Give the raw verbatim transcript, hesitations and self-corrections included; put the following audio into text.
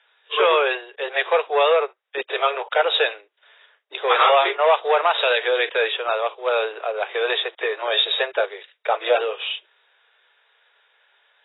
Yo, el, el mejor jugador, este Magnus Carlsen, dijo que no va, no va a jugar más al ajedrez tradicional, va a jugar al, al ajedrez este nueve sesenta que cambia los